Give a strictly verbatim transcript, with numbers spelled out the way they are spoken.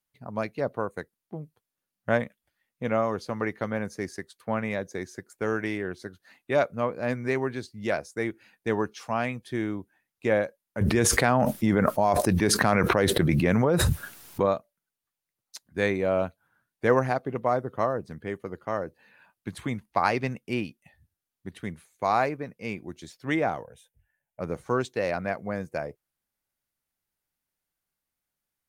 I'm like, yeah, perfect. Boom. Right. You know, or somebody come in and say six twenty, I'd say six thirty or six. Yeah, no. And they were just, yes, they, they were trying to get a discount even off the discounted price to begin with, but they, uh, they were happy to buy the cards and pay for the cards. Between five and eight, between five and eight, which is three hours of the first day on that Wednesday,